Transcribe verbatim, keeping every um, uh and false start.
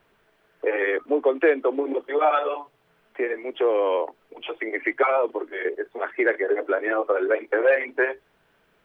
eh, muy contento, muy motivado. Tiene mucho mucho significado porque es una gira que había planeado para el veinte veinte